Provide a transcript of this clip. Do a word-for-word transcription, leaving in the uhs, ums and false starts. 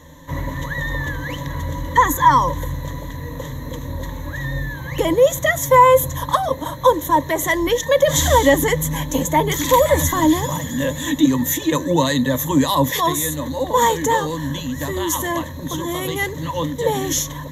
Pass auf! Genießt das Fest! Oh, und fahrt besser nicht mit dem Schneidersitz. Der ist eine Todesfalle. Meine, die um vier Uhr in der Früh aufstehen, um ohne und niedere Arbeiten zu verrichten und... Mich